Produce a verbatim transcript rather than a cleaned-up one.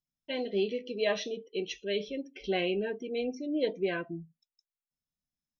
ein Regelquerschnitt entsprechend kleiner dimensioniert werden.